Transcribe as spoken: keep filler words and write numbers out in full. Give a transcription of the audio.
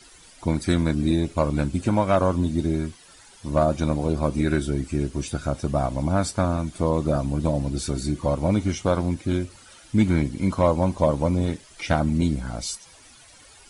کمیته ملی پارالمپیک ما قرار میگیره و جناب آقای هادی رضایی که پشت خط برنامه هستن تا در مورد آماده سازی کاروان کشورمون که میدونید این کاروان کاروان کمی هست